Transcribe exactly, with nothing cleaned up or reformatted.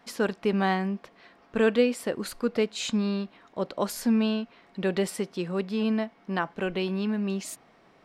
sortiment. Prodej se uskuteční od osmi do deseti hodin na prodejním místě.